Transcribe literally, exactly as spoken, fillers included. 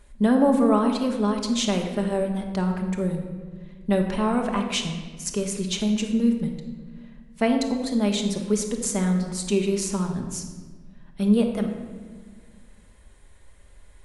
No more variety of light and shade for her in that darkened room. No power of action, scarcely change of movement. Faint alternations of whispered sound and studious silence. And yet the